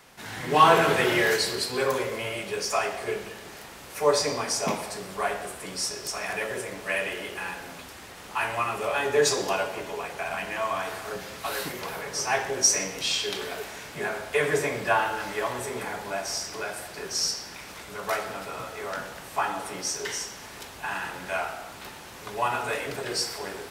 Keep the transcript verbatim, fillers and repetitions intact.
One of the years was literally me just, I could, forcing myself to write the thesis. I had everything ready, and I'm one of the, I, there's a lot of people like that. I know I've heard other people have exactly the same issue. You have everything done, and the only thing you have less left is the writing of the, your final thesis. And uh, one of the impetus for the